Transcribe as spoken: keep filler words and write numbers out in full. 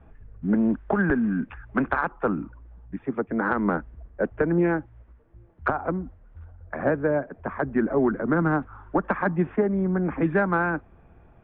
من كل ال... من تعطل بصفة عامة التنمية قائم. هذا التحدي الأول أمامها، والتحدي الثاني من حزامها